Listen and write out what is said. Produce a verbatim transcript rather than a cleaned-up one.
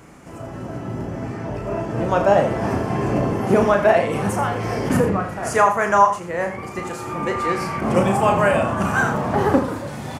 You're my bae. You're my bae. That's right. See our friend Archie here. It's Ditches from Bitches. Do you want this vibrator?